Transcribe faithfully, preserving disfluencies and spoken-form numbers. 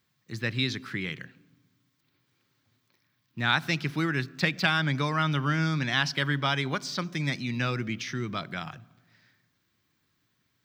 is that he is a creator. Now, I think if we were to take time and go around the room and ask everybody, what's something that you know to be true about God?